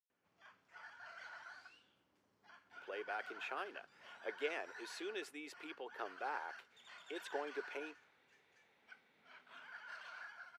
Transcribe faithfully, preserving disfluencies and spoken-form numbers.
Play back in China. Again, as soon as these people come back, it's going to paint